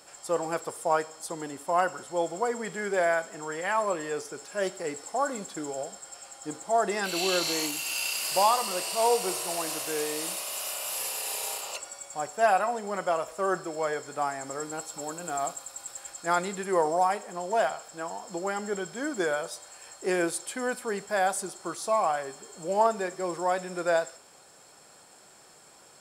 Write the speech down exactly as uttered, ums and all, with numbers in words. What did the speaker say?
so I don't have to fight so many fibers. Well, the way we do that in reality is to take a parting tool and part in to where the bottom of the cove is going to be, like that. I only went about a third the way of the diameter, and that's more than enough. Now I need to do a right and a left. Now the way I'm going to do this is two or three passes per side, one that goes right into that